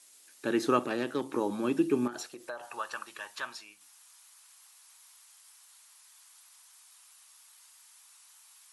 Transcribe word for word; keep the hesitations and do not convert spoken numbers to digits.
Dari Surabaya ke Bromo itu cuma sekitar dua jam tiga jam sih.